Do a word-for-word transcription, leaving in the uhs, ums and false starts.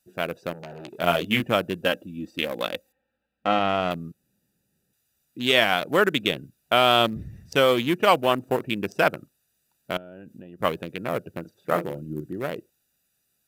out of somebody. Uh, Utah did that to U C L A. Um, yeah, where to begin? Um, so Utah won fourteen to seven. Uh, now you're probably thinking, no, defensive struggle, and you would be right.